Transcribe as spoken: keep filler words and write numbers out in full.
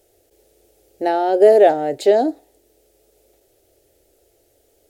Nagraj